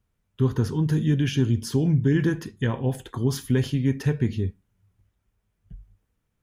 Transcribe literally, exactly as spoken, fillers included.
Durch das unterirdische Rhizom bildet er oft großflächige Teppiche.